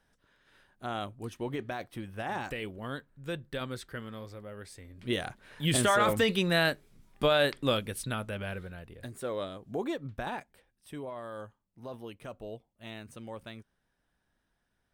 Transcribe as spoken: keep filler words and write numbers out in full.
Uh, which we'll get back to that. They weren't the dumbest criminals I've ever seen. Yeah. You start so, off thinking that, but look, it's not that bad of an idea. And so uh, we'll get back to our lovely couple and some more things.